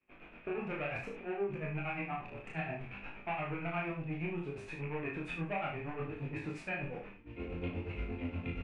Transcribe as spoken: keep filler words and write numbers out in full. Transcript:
All the rest, all their nine out of ten, are rely on the users in order to survive, in order to be sustainable.